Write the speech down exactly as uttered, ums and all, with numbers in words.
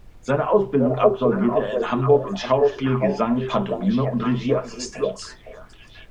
Seine Ausbildung absolvierte er in Hamburg in Schauspiel, Gesang, Pantomime und Regieassistenz.